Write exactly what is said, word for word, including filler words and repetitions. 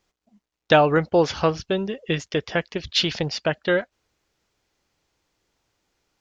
Dalrymple's husband is Detective Chief Inspector